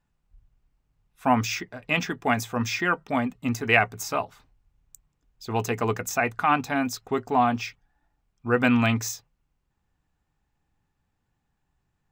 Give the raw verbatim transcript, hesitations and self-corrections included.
from entry points from SharePoint into the app itself. So we'll take a look at site contents, quick launch, ribbon links.